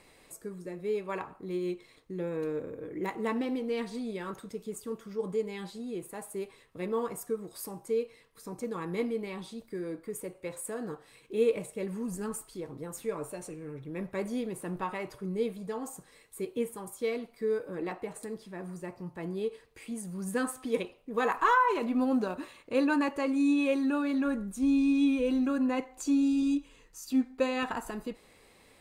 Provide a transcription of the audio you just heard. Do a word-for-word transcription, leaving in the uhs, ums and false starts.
Est-ce que vous avez voilà, les, le, la, la même énergie, hein, tout est question toujours d'énergie, et ça c'est vraiment, est-ce que vous ressentez, vous sentez dans la même énergie que, que cette personne, et est-ce qu'elle vous inspire? Bien sûr, ça je ne l'ai même pas dit, mais ça me paraît être une évidence, c'est essentiel que euh, la personne qui va vous accompagner puisse vous inspirer. Voilà, ah, il y a du monde. Hello Nathalie, hello Elodie, hello Nati, super, ah ça me fait...